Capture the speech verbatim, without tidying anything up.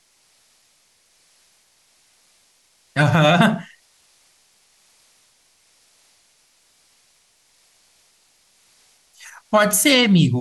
Aham. Pode ser, amigo.